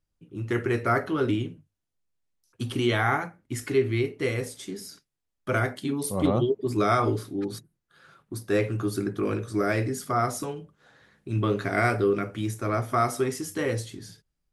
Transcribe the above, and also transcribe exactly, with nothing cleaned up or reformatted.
interpretar aquilo ali e criar, escrever testes para que os Aham. pilotos lá, os, os, os técnicos eletrônicos lá, eles façam em bancada ou na pista lá, façam esses testes.